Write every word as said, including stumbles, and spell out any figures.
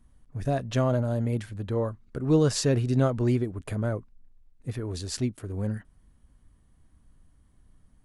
With that, John and I made for the door, but Willis said he did not believe it would come out, if it was asleep for the winter.